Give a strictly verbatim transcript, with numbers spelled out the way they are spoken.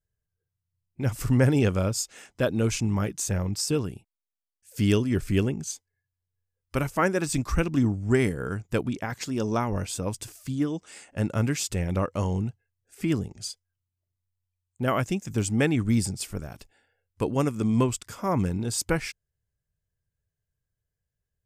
Now, for many of us, that notion might sound silly. Feel your feelings? But I find that it's incredibly rare that we actually allow ourselves to feel and understand our own feelings. Now, I think that there's many reasons for that, but one of the most common, especially